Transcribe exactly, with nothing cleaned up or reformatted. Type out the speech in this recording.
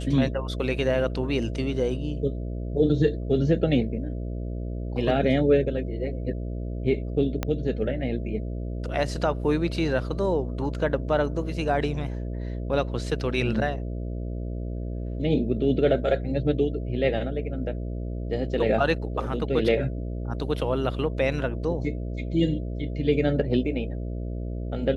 में जब उसको लेके जाएगा तो भी हिलती हुई जाएगी। खुद से खुद से तो नहीं हिलती ना, हिला रहे हैं वो एक अलग चीज है, खुद खुद से थोड़ा ही ना हिलती है। तो ऐसे तो आप कोई भी चीज रख दो, दूध का डब्बा रख दो किसी गाड़ी में, बोला खुद से थोड़ी हिल रहा है। नहीं, वो दूध का डब्बा रखेंगे उसमें दूध हिलेगा ना, लेकिन अंदर जैसे चलेगा। तो अरे हाँ तो, तो कुछ हाँ तो कुछ और रख लो, पेन रख दो। चिट्ठी चिट्ठी लेकिन अंदर हिलती नहीं ना, अंदर